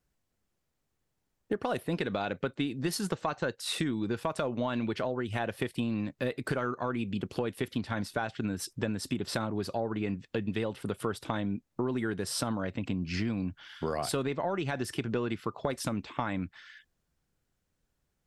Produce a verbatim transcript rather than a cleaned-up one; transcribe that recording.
They're probably thinking about it, but the this is the Fatah two. The Fatah one, which already had a fifteen, uh, it could already be deployed fifteen times faster than, this, than the speed of sound, was already in, unveiled for the first time earlier this summer, I think in June. Right. So they've already had this capability for quite some time.